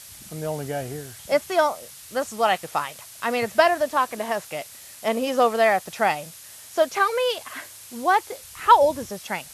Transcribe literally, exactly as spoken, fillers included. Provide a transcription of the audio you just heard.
I'm the only guy here. So. It's the only, this is what I could find. I mean, it's better than talking to Heskett, and he's over there at the train. So tell me, what, how old is this train?